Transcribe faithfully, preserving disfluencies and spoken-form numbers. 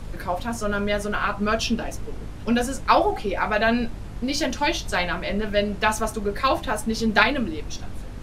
gekauft hast, sondern mehr so eine Art Merchandise-Produkt. Und das ist auch okay, aber dann nicht enttäuscht sein am Ende, wenn das, was du gekauft hast, nicht in deinem Leben stattfindet.